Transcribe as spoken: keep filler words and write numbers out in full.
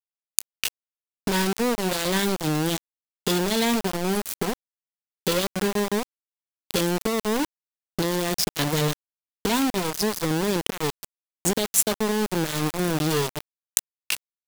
Manvuuli ya langi nnya erina langi emmyufu, eya bbululu, enjeru n'eya kiragala. Langi ezo zonna entobazi zirabisa bulungi manvuuli eyo.